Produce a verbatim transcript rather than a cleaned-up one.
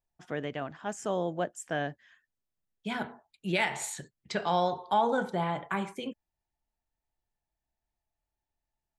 or they don't hustle? What's the... Yeah. Yes. To all, all of that. I think